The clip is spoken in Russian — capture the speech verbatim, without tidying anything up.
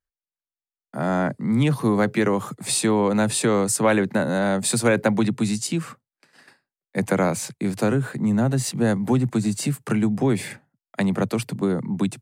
А, нехуй, во-первых, все на все сваливать, на, все сваливать на бодипозитив. Это раз. И, во-вторых, не надо себя... Бодипозитив про любовь, а не про то, чтобы быть